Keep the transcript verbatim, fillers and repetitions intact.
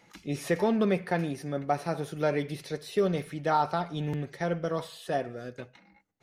Il secondo meccanismo è basato sulla registrazione fidata in un Kerberos server.